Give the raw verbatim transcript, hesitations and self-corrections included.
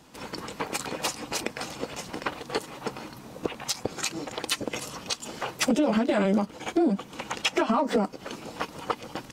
我记得我还点了一个，嗯，这好好吃。